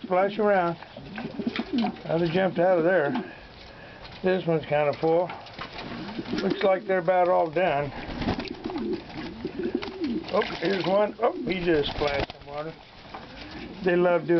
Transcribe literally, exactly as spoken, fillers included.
Splash around. Other jumped out of there. This one's kind of full. Looks like they're about all done. Oh, here's one. Oh, he just splashed some water. They love doing